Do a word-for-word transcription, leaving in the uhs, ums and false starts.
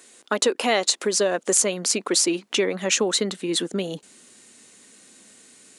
I took care to preserve the same secrecy during her short interviews with me.